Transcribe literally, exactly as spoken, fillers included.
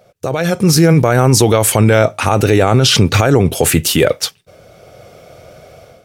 Dabei hätten sie in Bayern sogar von der hadrianischen Teilung profitiert.